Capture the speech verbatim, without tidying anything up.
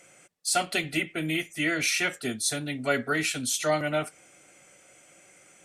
Something deep beneath the earth shifted, sending vibrations strong enough